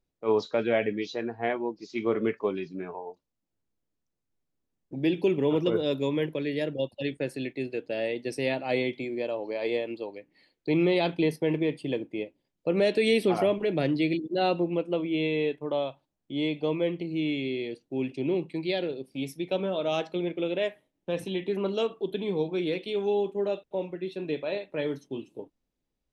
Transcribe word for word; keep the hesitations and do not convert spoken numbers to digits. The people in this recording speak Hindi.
तो उसका जो एडमिशन है वो किसी गवर्नमेंट कॉलेज में हो। बिल्कुल ब्रो, मतलब मतलब गवर्नमेंट कॉलेज यार बहुत सारी फैसिलिटीज देता है, जैसे यार आईआईटी वगैरह हो गए, आईआईएम्स हो गए, तो इनमें यार प्लेसमेंट भी अच्छी लगती है। पर मैं तो यही सोच रहा हूँ हाँ अपने भांजे के लिए ना, अब मतलब ये थोड़ा ये गवर्नमेंट ही स्कूल चुनूं, क्योंकि यार फीस भी कम है और आजकल मेरे को लग रहा है फैसिलिटीज मतलब उतनी हो गई है कि वो थोड़ा कंपटीशन दे पाए प्राइवेट स्कूल्स को।